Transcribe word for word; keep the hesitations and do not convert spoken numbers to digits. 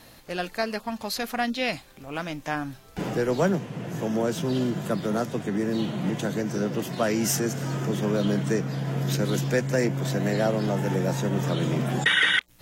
El alcalde Juan José Frangé lo lamenta. Pero bueno, como es un campeonato que viene mucha gente de otros países, pues obviamente se respeta y pues se negaron las delegaciones a venir.